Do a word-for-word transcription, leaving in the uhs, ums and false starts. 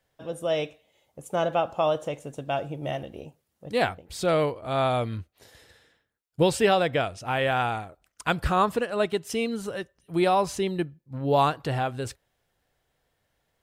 It was like, it's not about politics, it's about humanity. Yeah. So um, we'll see how that goes. I, uh, I'm confident. Like, it seems it, we all seem to want to have this